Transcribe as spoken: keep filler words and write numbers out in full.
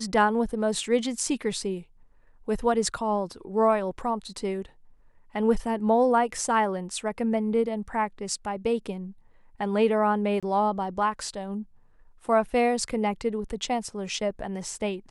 done with the most rigid secrecy, with what is called royal promptitude, and with that mole-like silence recommended and practiced by Bacon, and later on made law by Blackstone, for affairs connected with the chancellorship and the state.